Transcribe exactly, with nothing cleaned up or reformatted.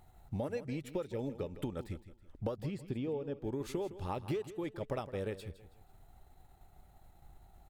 મને બીચ પર જવું ગમતું નથી. બધી સ્ત્રીઓ અને પુરુષો ભાગ્યે જ કોઈ કપડાં પહેરે છે.